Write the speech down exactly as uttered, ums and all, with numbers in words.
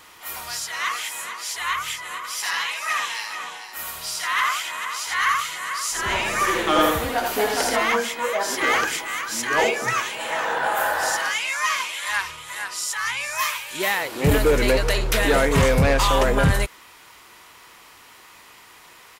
Yeah, you in the building, man. Y'all here in Lansing right now.